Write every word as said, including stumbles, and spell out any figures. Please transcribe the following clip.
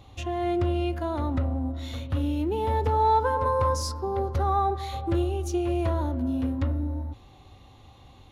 Никому и медовым лоскутом нити обниму.